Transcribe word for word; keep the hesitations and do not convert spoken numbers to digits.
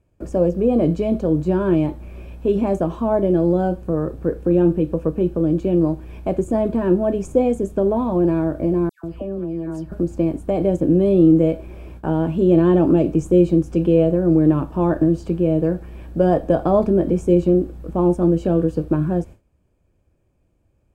So as being a gentle giant, he has a heart and a love for, for, for young people, for people in general. At the same time, what he says is the law in our in our family and our circumstance. That doesn't mean that uh, he and I don't make decisions together and we're not partners together, but the ultimate decision falls on the shoulders of my husband.